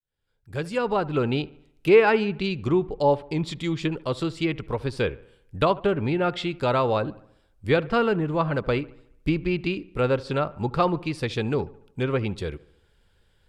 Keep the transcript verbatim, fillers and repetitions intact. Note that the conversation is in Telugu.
ఘజియాబాద్లోని కేఐఈటీ group of institution associate professor doctor Meenakshi Karawal వ్యర్థాల నిర్వహణపై పీపీటీ, ప్రదర్శన, ముఖాముఖి సెషన్ను నిర్వహించారు.